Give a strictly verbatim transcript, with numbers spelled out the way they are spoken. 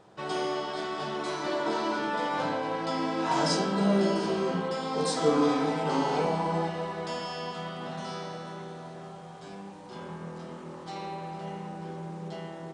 Hasn't got a clue what's going on.